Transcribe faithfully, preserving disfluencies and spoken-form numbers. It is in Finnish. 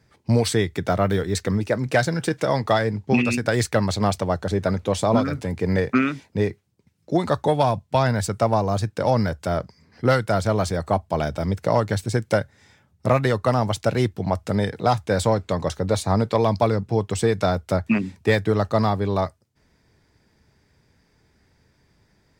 musiikki tai radioiskelmä, mikä, mikä se nyt sitten onkaan, ei puhuta mm. siitä iskelmäsanasta, vaikka siitä nyt tuossa aloitettiinkin, niin, mm. niin kuinka kovaa paine se tavallaan sitten on, että löytää sellaisia kappaleita, mitkä oikeasti sitten radiokanavasta riippumatta niin lähtee soittoon, koska tässähän nyt ollaan paljon puhuttu siitä, että mm. tietyillä kanavilla